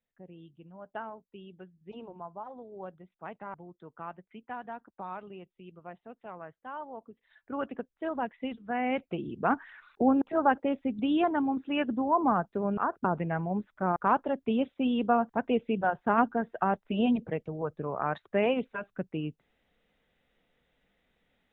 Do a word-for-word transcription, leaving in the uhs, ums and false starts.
neatkarīgi no tautības, dzimuma, valodas, vai tā būtu kāda citādāka pārliecība vai sociālais stāvoklis, proti, ka cilvēks ir vērtība. Un cilvēktiesība diena mums liek domāt un atgādina mums, ka katra tiesība patiesībā sākas ar cieņu pret otru, ar spēju saskatīt